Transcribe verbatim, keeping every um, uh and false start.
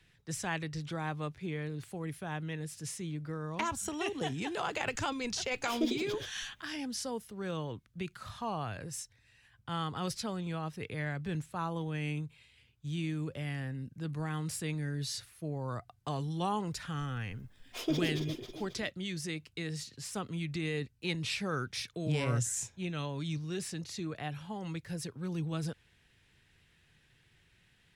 decided to drive up here forty-five minutes to see your girl. Absolutely. You know I got to come and check on you. I am so thrilled because um, I was telling you off the air, I've been following you and the Brown Singers for a long time. When quartet music is something you did in church or, yes. you know, you listened to at home because it really wasn't